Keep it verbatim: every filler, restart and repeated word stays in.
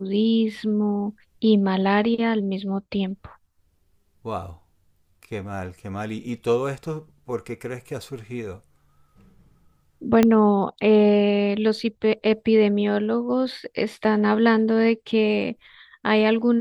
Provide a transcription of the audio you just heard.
paludismo y malaria al mismo tiempo. Wow, qué mal, qué mal. ¿Y, y todo esto por qué crees que ha surgido? Bueno, eh, los ipe- epidemiólogos están hablando de que hay algunas